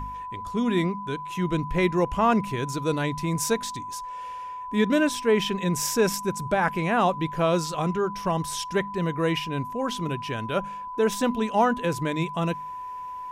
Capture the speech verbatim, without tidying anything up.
including the Cuban Pedro Pan kids of the nineteen sixties. The administration insists it's backing out because under Trump's strict immigration enforcement agenda, there simply aren't as many unaccompanied